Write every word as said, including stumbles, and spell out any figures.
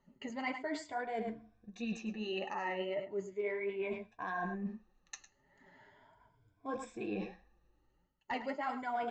Because when I first started G T B, I was very, um, let's see, I, without knowing